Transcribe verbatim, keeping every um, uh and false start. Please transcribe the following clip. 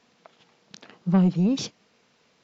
во весь